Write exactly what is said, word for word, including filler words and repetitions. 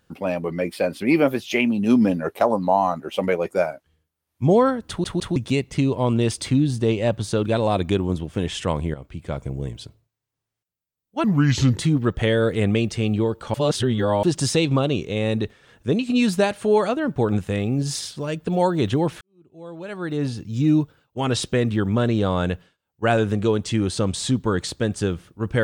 plan would make sense, even if it's Jamie Newman or Kellen Mond or somebody like that. More to, to, to get to on this Tuesday episode. Got a lot of good ones. We'll finish strong here on Peacock and Williamson. One reason to repair and maintain your car or your office is to save money, and then you can use that for other important things like the mortgage or food or whatever it is you want to spend your money on, rather than going to some super expensive repair